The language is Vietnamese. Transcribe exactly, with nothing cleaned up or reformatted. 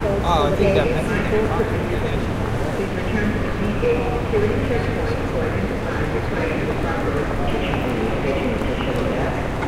Ờ, xinh đẹp đấy.